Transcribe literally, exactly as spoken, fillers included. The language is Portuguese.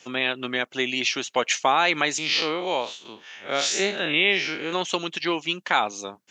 no minha, no minha playlist o Spotify, mas eu gosto. Eu não sou muito de ouvir em casa.